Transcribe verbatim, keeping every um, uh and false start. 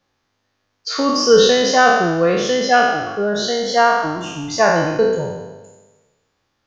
粗刺生虾蛄为生虾蛄科生虾蛄属下的一个种。